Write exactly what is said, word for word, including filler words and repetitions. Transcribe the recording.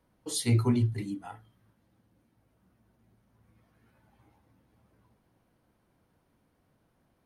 Secoli prima.